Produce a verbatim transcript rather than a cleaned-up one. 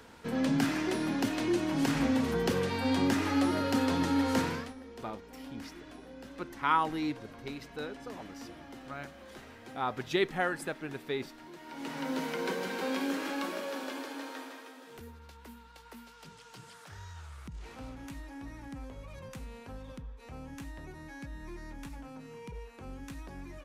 Bautista. Batali, Batista, it's all the same, right? Uh, but Jay Parrott stepped into face.